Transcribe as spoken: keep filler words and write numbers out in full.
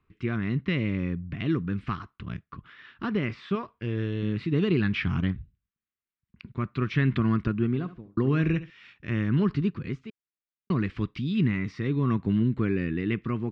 effettivamente bello, ben fatto, ecco. Adesso eh, si deve rilanciare. quattrocentonovantaduemila follower, eh, molti di questi seguono le fotine, seguono comunque le, le, le provocazioni